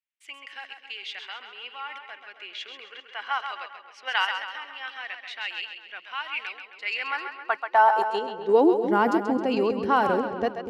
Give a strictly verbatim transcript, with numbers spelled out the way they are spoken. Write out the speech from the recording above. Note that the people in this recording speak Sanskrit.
सिंह इत्येषः मेवाड़ पर्वतेषु निवृत्तः अभवत्। स्वराजधान्याः रक्षायै प्रभारिणौ जयमल पट्टा इति द्वौ राजपूतयोद्धारौ तत्